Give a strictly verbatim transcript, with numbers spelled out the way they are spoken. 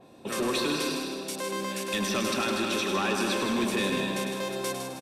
forces, and sometimes it just rises from within.